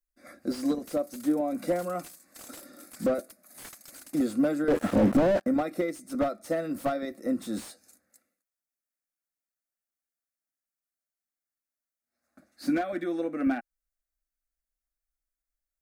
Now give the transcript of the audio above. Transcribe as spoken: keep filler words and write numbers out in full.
This is a little tough to do on camera, but you just measure it like that. In my case, it's about ten and five eighths inches. So now we do a little bit of math.